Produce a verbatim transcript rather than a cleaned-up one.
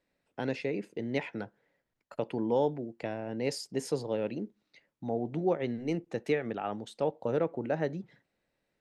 أنا شايف إن إحنا كطلاب وكناس لسه صغيرين، موضوع إن أنت تعمل على مستوى القاهرة كلها دي